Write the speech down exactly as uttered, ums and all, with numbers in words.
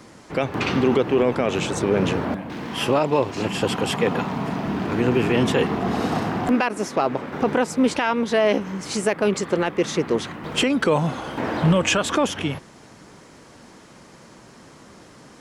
Druga tura okaże się, co będzie. Słabo dla Trzaskowskiego. Powinno być więcej. Bardzo słabo. Po prostu myślałam, że się zakończy to na pierwszej turze. Cienko. No Trzaskowski.